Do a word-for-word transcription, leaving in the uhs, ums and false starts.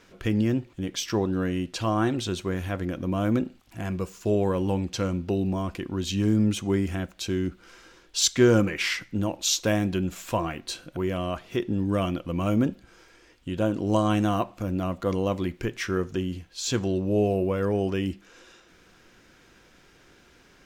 opinion in extraordinary times as we're having at the moment. And before a long-term bull market resumes, we have to skirmish, not stand and fight. We are hit and run at the moment. You don't line up, and I've got a lovely picture of the Civil War where all the